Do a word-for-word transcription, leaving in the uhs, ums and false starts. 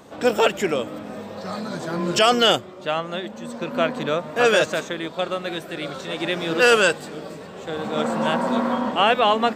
kırkar kilo. Canlı, canlı. Canlı. Canlı üç yüz kırkar kilo. Evet. Arkadaşlar şöyle yukarıdan da göstereyim. İçine giremiyoruz. Evet. Şöyle görsünler. Abi almak